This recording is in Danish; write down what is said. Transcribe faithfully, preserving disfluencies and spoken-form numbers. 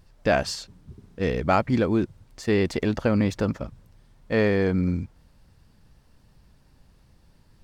deres øh, varebiler ud til, til eldrevne i stedet for. Øhm,